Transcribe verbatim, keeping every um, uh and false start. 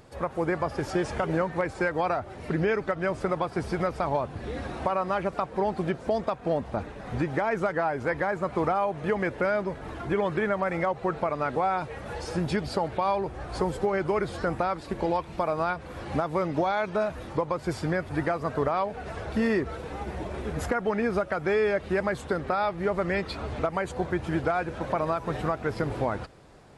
Para poder abastecer esse caminhão, que vai ser agora o primeiro caminhão sendo abastecido nessa rota. O Paraná já está pronto de ponta a ponta, de gás a gás. É gás natural, biometano, de Londrina, Maringá, ao Porto Paranaguá, sentido São Paulo. São os corredores sustentáveis que colocam o Paraná na vanguarda do abastecimento de gás natural, que descarboniza a cadeia, que é mais sustentável e, obviamente, dá mais competitividade para o Paraná continuar crescendo forte.